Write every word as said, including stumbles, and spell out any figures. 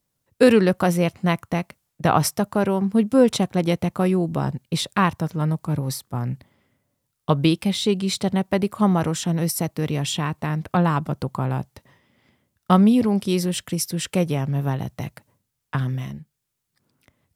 Örülök azért nektek, de azt akarom, hogy bölcsek legyetek a jóban, és ártatlanok a rosszban. A békesség istene pedig hamarosan összetöri a sátánt a lábatok alatt. A mi Urunk Jézus Krisztus kegyelme veletek. Ámen.